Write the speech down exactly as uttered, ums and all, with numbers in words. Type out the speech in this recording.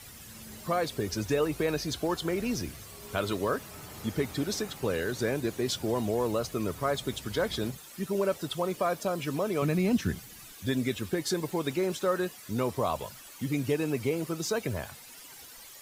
Prize Picks is daily fantasy sports made easy. How does it work? You pick two to six players, and if they score more or less than their Prize Picks projection, you can win up to twenty-five times your money on any entry. Didn't get your picks in before the game started? No problem. You can get in the game for the second half.